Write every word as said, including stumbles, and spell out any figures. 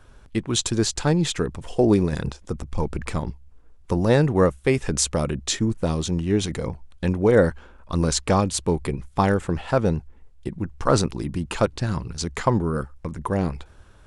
It was to this tiny strip of Holy Land that the Pope had come, the land where a faith had sprouted two thousand years ago, and where, unless God spoke in fire from heaven, it would presently be cut down as a cumberer of the ground.